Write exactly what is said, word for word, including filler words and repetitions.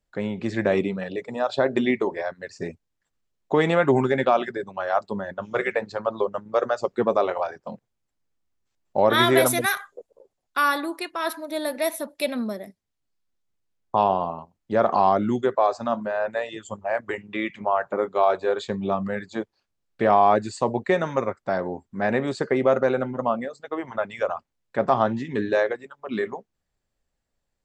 कहीं किसी डायरी में, लेकिन यार शायद डिलीट हो गया है मेरे से। कोई नहीं, मैं ढूंढ के निकाल के दे दूंगा यार तुम्हें, नंबर की टेंशन मत लो, नंबर मैं सबके पता लगवा देता हूँ। और हाँ किसी का वैसे नंबर? ना, आलू के पास मुझे लग रहा है सबके नंबर है। हाँ यार, आलू के पास ना मैंने ये सुना है, भिंडी टमाटर गाजर शिमला मिर्च प्याज सबके नंबर रखता है वो। मैंने भी उससे कई बार पहले नंबर मांगे हैं, उसने कभी मना नहीं करा। कहता हाँ जी मिल जाएगा जी, नंबर ले लो।